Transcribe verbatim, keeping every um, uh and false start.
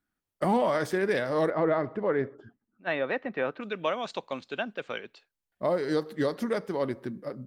Ja, jag ser det. Har, har det alltid varit... Nej, jag vet inte. Jag trodde det bara var Stockholmsstudenter förut. Ja, jag, jag trodde att det var lite